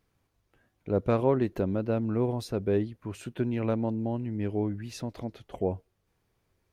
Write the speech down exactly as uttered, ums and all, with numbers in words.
La parole est à Madame Laurence Abeille, pour soutenir l'amendement numéro huit cent trente-trois.